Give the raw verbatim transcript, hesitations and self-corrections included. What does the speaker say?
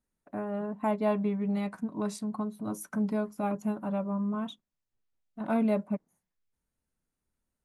Ee, her yer birbirine yakın. Ulaşım konusunda sıkıntı yok, zaten arabam var. Yani öyle yaparız.